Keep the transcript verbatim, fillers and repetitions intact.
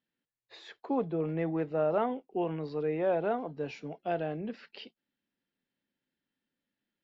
Skud ur niwiḍ ara ur neẓri ara d acu ara nefk.